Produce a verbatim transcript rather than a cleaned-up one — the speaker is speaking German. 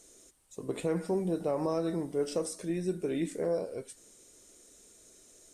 Zur Bekämpfung der damaligen Wirtschaftskrise berief er